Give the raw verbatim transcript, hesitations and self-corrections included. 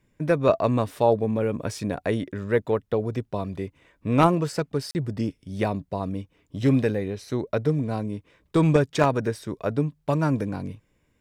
ꯗꯕ ꯑꯃ ꯐꯥꯎꯕ ꯃꯔꯝ ꯑꯁꯤꯅ ꯑꯩ ꯔꯦꯀꯣꯔꯗ ꯇꯧꯕꯗꯤ ꯄꯥꯝꯗꯦ ꯉꯥꯡꯕ ꯁꯛꯄꯁꯤꯕꯨꯗꯤ ꯌꯥꯝ ꯄꯥꯝꯃꯤ ꯌꯨꯝꯗ ꯂꯩꯔꯁꯨ ꯑꯗꯨꯝ ꯉꯥꯡꯉꯤ ꯇꯨꯝꯕ ꯆꯥꯕꯗꯁꯨ ꯑꯗꯨꯝ ꯄꯉꯥꯡꯗ ꯉꯥꯡꯉꯤ꯫